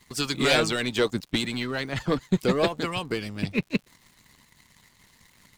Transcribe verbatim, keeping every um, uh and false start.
to the ground. Yeah, is there any joke that's beating you right now? They're all they're all beating me.